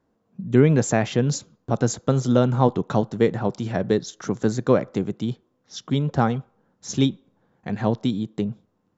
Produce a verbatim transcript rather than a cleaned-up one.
During the sessions participants learn how to cultivate healthy habits through physical activity screen time sleep and healthy eating